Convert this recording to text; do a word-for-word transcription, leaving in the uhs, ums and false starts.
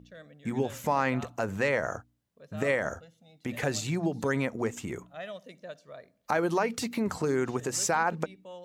You will find a there, there, because you will bring it with you. I don't think that's right. I would like to conclude with a sad but